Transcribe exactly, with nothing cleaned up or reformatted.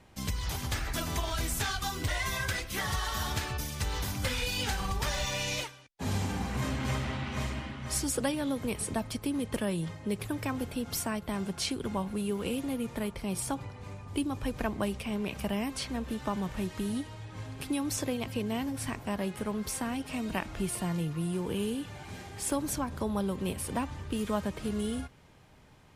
The Voice of America, V O A. សួស្តីលោកអ្នកស្ដាប់ជាទីមេត្រីនៅក្នុងកម្មវិធីផ្សាយតាមវិទ្យុរបស់ V O A នៅរាត្រីថ្ងៃសុក្រទីยี่สิบแปดខែមករាឆ្នាំยี่สิบยี่สิบสองខ្ញុំស្រីអ្នកកេណានិងសហការីក្រុមផ្សាយខេមរៈភាសានៃ V O A សូមស្វាគមន៍មកលោកអ្នកស្ដាប់ពីរដ្ឋធានី